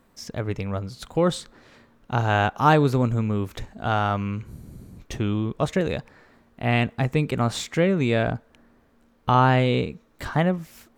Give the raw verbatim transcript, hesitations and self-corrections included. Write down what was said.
everything runs its course. Uh, I was the one who moved um, to Australia. And I think in Australia, I kind of